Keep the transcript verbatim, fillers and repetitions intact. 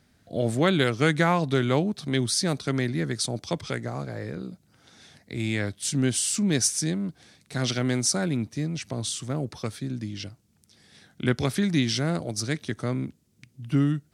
On voit le regard de l'autre, mais aussi entremêlé avec son propre regard à elle. Et euh, tu me sous-estimes. Quand je ramène ça à LinkedIn, je pense souvent au profil des gens. Le profil des gens, on dirait qu'il y a comme deux